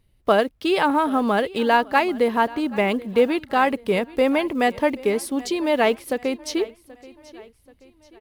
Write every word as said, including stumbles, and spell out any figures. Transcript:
पर की अहाँ हमर इलाक़ाई देहाती बैंक डेबिट कार्ड केँ पेमेंट मेथड के सूचीमे राखि सकैत छी?